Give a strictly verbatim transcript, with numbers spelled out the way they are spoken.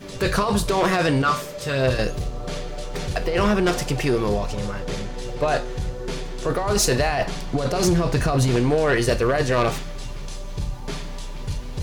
The Cubs don't have enough to... They don't have enough to compete with Milwaukee, in my opinion. But regardless of that, what doesn't help the Cubs even more is that the Reds are on a...